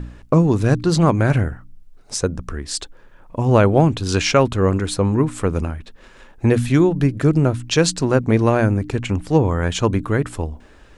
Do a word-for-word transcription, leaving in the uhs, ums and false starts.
"Oh, that does not matter," said the priest. "All I want is a shelter under some roof for the night, and if you will be good enough just to let me lie on the kitchen floor, I shall be grateful."